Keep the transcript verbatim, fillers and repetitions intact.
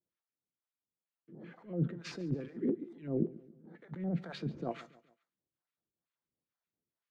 I was going to say that, it, you know, it manifests itself